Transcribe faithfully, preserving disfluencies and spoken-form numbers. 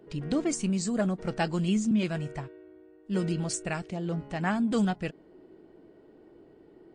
dove si misurano protagonismi e vanità. Lo dimostrate allontanando una persona.